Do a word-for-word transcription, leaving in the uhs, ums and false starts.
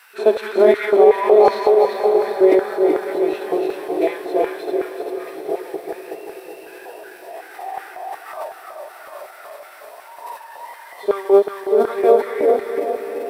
Such great cause, great so